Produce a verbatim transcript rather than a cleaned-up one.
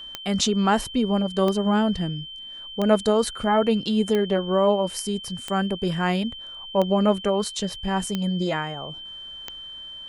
and she must be one of those around him, one of those crowding either the row of seats in front or behind, or one of those just passing in the aisle.